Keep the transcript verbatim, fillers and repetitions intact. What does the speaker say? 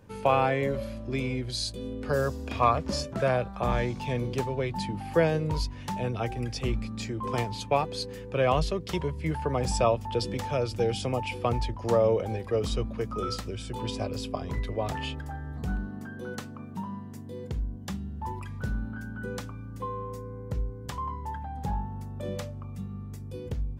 five leaves per pot that I can give away to friends and I can take to plant swaps, but I also keep a few for myself just because they're so much fun to grow and they grow so quickly, so they're super satisfying to watch.